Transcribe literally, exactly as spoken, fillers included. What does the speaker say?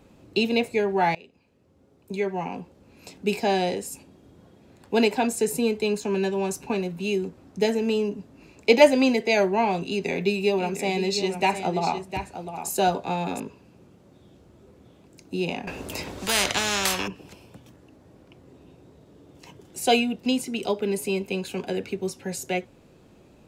even if you're right, you're wrong. Because when it comes to seeing things from another one's point of view, doesn't mean it doesn't mean that they're wrong either. Do you get what I'm saying? It's just that's a law. That's a law. So um yeah. But um so you need to be open to seeing things from other people's perspective.